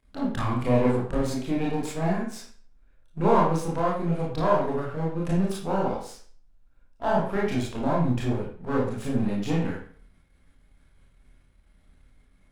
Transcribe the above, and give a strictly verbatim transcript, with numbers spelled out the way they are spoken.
No donkey had ever persecuted its friends, nor was the barking of a dog ever heard within its walls. All creatures belonging to it were of the feminine gender.